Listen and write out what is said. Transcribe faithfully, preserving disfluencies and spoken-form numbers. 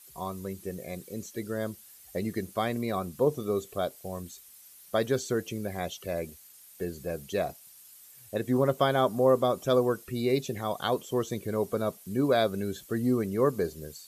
on LinkedIn and Instagram, and you can find me on both of those platforms by just searching the hashtag BizDevJeff. And if you want to find out more about Telework P H and how outsourcing can open up new avenues for you and your business,